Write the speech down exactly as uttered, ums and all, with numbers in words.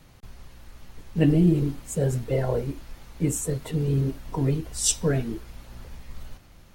The name, says Bailey, is said to mean "great spring".